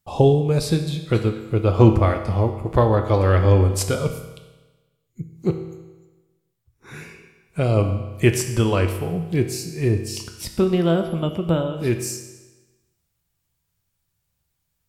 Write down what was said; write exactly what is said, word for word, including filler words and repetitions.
whole message or the or the ho part, the ho, part where I call her a hoe and stuff. um, it's delightful. It's it's spoony love from up above. It's